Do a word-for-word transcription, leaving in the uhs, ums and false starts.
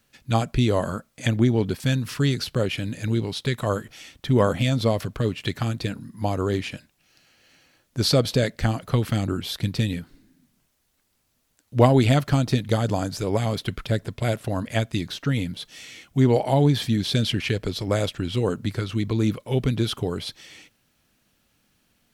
not P R, and we will defend free expression, and we will stick our to our hands-off approach to content moderation. The Substack co-founders continue. While we have content guidelines that allow us to protect the platform at the extremes, we will always view censorship as a last resort because we believe open discourse